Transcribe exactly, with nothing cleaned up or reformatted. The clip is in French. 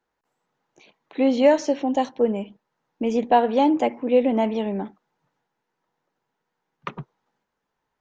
Plusieurs se font harponner, mais ils parviennent à couler le navire humain.